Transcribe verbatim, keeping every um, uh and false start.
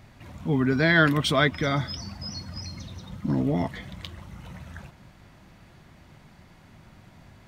over to there, and looks like uh, I'm gonna walk.